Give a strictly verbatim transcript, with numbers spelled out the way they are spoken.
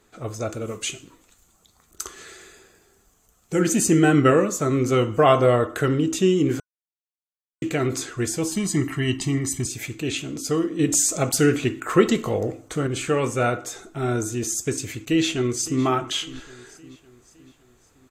of that adoption. W C C members and the broader committee invest significant resources in creating specifications. So it's absolutely critical to ensure that uh, these specifications match